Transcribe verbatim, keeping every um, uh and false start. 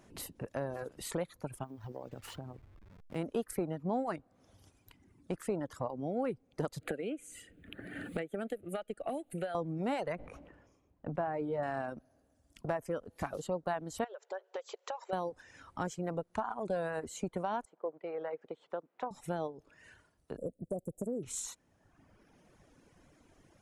uh, slechter van geworden of zo. En ik vind het mooi. Ik vind het gewoon mooi dat het er is. Weet je, want wat ik ook wel merk bij, uh, bij veel, trouwens ook bij mezelf, dat, dat je toch wel, als je in een bepaalde situatie komt in je leven, dat je dan toch wel, uh, dat het er is.